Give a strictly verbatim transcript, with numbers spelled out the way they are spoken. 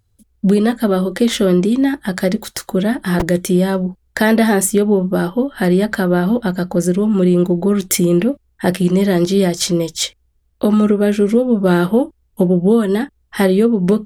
bwine akabaho k'eshonda ina akarikutukura ahagati yaabwo kandi ahansi y'obwo bubaho hariyo akabaho akakozirwe omu muringo gw'orutindo akaine erangi ya kinekye. Omu rubaju rw'obubaho obu bwona hariyo obubookisi